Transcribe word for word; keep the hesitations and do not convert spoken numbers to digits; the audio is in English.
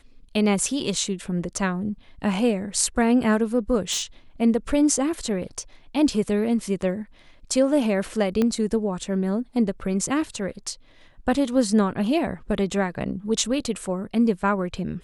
And as he issued from the town, a hare sprang out of a bush, and the prince after it, and hither and thither, till the hare fled into the watermill, and the prince after it. But it was not a hare, but a dragon, which waited for and devoured him.